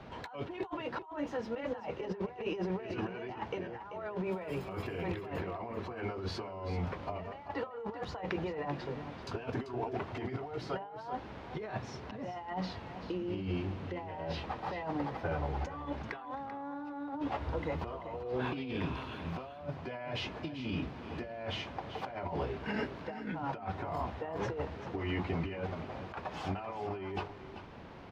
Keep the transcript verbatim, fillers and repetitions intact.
Uh, people been calling since midnight. Is it ready? Is it ready? Is it ready? In an hour it'll be ready. Okay, here we go. I want to play another song. Uh, and they have to go to the website to get it, actually. They have to go to, oh, give me the website. website. Yes. Dash E dash family. Family. Okay. Okay. E. The dash E dash family. Dot com. Dot com. That's it. Where you can get not only